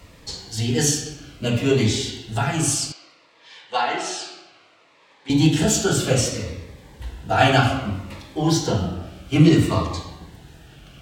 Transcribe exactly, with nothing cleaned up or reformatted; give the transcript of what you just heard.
Sie ist natürlich weiß. Weiß wie die Christusfeste, Weihnachten, Ostern, Himmelfahrt.